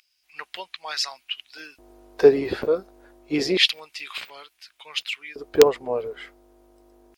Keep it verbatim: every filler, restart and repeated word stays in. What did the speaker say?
No ponto mais alto de Tarifa existe um antigo forte construído pelos mouros.